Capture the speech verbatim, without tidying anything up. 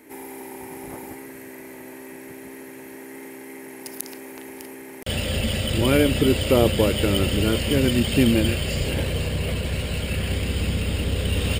Why didn't put a stopwatch on it? That's gonna be two minutes.